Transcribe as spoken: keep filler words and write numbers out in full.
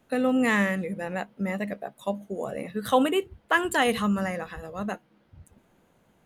เพื่อนร่วมงานหรือแม้แบบ แม้แต่กับแบบครอบครัว อะไรเงี้ย คือเขาไม่ได้ตั้งใจทำอะไรหรอกค่ะ แต่ว่าแบบ